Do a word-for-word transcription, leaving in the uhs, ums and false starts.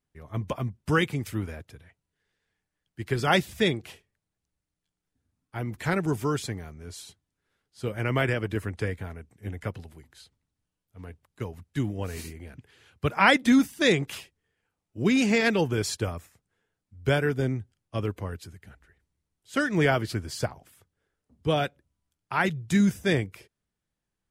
I'm, I'm breaking through that today because I think I'm kind of reversing on this. So, and I might have a different take on it in a couple of weeks. I might go do one eighty again. But I do think we handle this stuff better than other parts of the country. Certainly, obviously, the South. But I do think